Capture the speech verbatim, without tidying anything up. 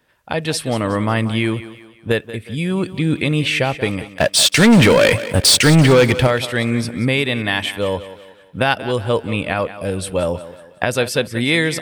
I just want to remind you that if you do any shopping at Stringjoy, that's Stringjoy Guitar Strings made in Nashville, that will help me out as well. As I've said for years,